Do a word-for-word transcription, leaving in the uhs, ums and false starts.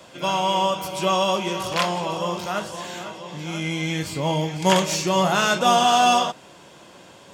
باد جای خار و خس نیست ام الشهدا